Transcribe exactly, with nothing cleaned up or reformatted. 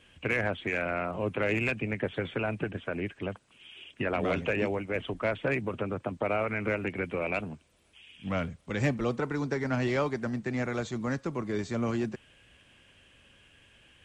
tres hacia otra isla, tiene que hacérsela antes de salir, claro. Y a la vale. vuelta ya vuelve a su casa y por tanto están parados en el Real Decreto de Alarma. Vale. Por ejemplo, otra pregunta que nos ha llegado que también tenía relación con esto, porque decían los oyentes